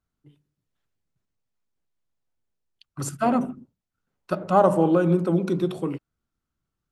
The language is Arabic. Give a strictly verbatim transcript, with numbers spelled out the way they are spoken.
بس تعرف، ت- تعرف والله ان انت ممكن تدخل